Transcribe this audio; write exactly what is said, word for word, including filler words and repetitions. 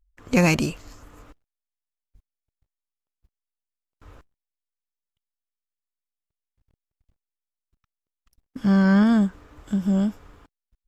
ยังไงดีอืมอือฮึ